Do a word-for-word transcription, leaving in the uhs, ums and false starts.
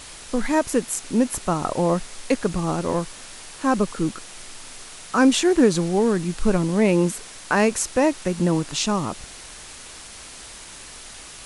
Perhaps it's Mitzpah or Ichabod or Habakkuk. I'm sure there's a word you put on rings. I expect they'd know at the shop.